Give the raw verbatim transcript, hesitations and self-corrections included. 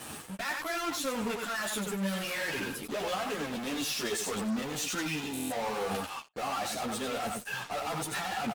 backgrounds, or would I have some familiarity with you? Yeah, well, I've been in the ministry as far as ministry for, gosh, I was gonna, I, I was, I'm